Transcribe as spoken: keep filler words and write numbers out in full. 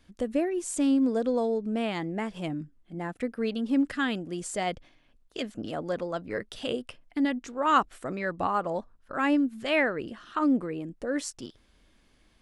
The very same little old man met him, and after greeting him kindly said, "Give me a little of your cake and a drop from your bottle, for I am very hungry and thirsty."